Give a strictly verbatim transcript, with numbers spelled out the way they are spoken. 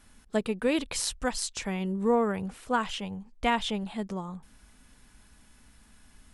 like a great express train roaring, flashing, dashing headlong.